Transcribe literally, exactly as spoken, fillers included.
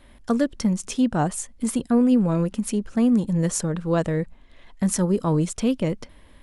A Lipton's T-bus is the only one we can see plainly in this sort of weather, and so we always take it.